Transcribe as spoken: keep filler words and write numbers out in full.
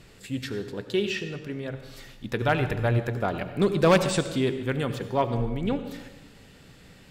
Featured Location, например, и так далее, и так далее, и так далее. Ну и давайте все-таки вернемся к главному меню.